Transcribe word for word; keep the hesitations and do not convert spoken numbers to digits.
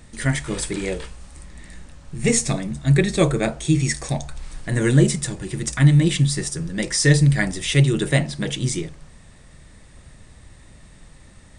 Crash course video. This time I'm going to talk about Keithy's clock and the related topic of its animation system that makes certain kinds of scheduled events much easier.